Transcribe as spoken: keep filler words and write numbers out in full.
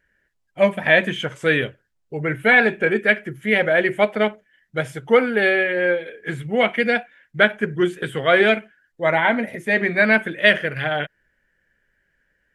او في حياتي الشخصيه. وبالفعل ابتديت اكتب فيها بقالي فتره، بس كل آه، اسبوع كده بكتب جزء صغير، وانا عامل حسابي ان انا في الاخر